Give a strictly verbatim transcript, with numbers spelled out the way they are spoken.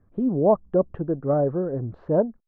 He walked up to the driver and said,